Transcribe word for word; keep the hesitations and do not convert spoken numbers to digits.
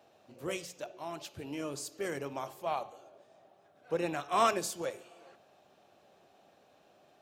embrace the entrepreneurial spirit of my father, but in an honest way.